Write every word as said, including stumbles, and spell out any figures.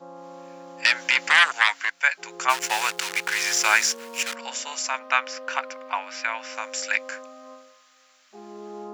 And people who are prepared to come forward to be criticized should also sometimes cut ourselves some slack.